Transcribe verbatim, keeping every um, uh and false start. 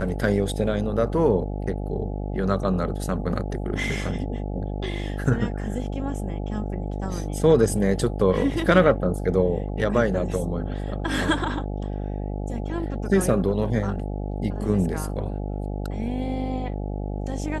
に対応してないのだと結構夜中になると寒くなってくるっていう感じそれは風邪ひきますね、キャンプに来たのに。そうですね、ちょっと引かなかったんですけどやばいなと思いました。じゃあキャンプとかせいさんどの辺行くんですか？えー、私が